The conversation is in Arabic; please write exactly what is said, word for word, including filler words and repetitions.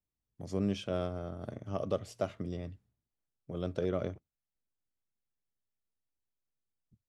ما اظنش ه- هقدر استحمل يعني. ولا انت ايه رأيك؟